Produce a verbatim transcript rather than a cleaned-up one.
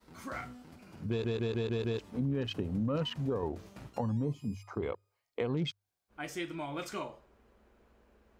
Crap. And U S D must go on a missions trip. At least I saved them all. Let's go.